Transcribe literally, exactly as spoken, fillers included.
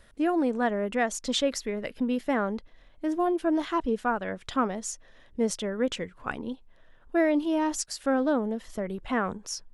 The only letter addressed to Shakespeare that can be found is one from the happy father of Thomas, Mister Richard Quiney, wherein he asks for a loan of thirty pounds.